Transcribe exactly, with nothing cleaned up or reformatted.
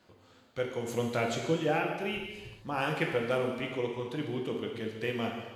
per confrontarci con gli altri, ma anche per dare un piccolo contributo, perché il tema